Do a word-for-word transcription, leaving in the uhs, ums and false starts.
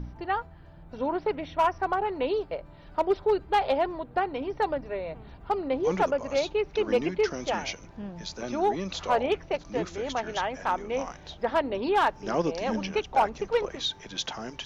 इतना जोरों से विश्वास हमारा नहीं है, हम उसको इतना अहम मुद्दा नहीं समझ रहे हैं, हम नहीं समझ रहे हैं कि इसके नेगेटिव क्या है। जो हर एक सेक्टर में महिलाएं सामने जहां नहीं आती हैं, उनके कॉन्सिक्वेंसेस